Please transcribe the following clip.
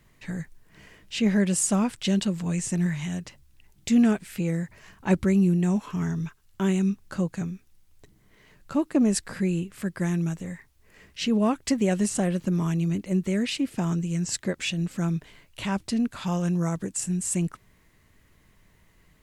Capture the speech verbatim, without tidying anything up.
her. She heard a soft, gentle voice in her head. "Do not fear. I bring you no harm. I am Kokum." Kokum is Cree for grandmother. She walked to the other side of the monument, and there she found the inscription from Captain Colin Robertson Sinclair.